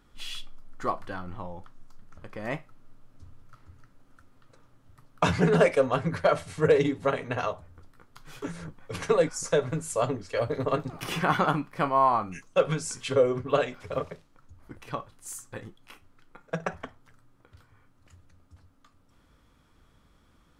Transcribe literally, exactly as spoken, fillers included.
drop down hole. Okay. I'm in like a Minecraft rave right now. I've got like seven songs going on. Come, come on. I have a strobe light going. For God's sake.